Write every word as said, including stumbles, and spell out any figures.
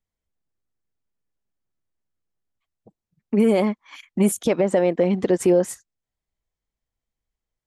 Dice que pensamientos intrusivos.